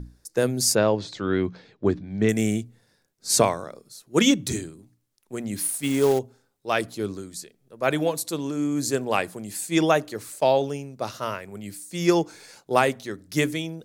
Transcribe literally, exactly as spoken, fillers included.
themselves through with many sorrows. What do you do when you feel like you're losing? Nobody wants to lose in life. When you feel like you're falling behind, when you feel like you're giving